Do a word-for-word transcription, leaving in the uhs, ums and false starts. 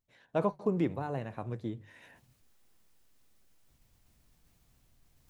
แล้วก็คุณบิ่มว่าอะไรนะครับเมื่อกี้